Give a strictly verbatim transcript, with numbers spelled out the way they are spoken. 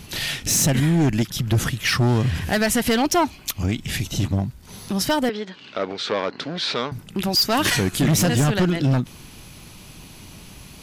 Salut l'équipe de Freak Show. Ah bah ça fait longtemps. Oui, effectivement. Bonsoir David. Ah bonsoir à tous. Hein. Bonsoir. Ça, ça devient un peu...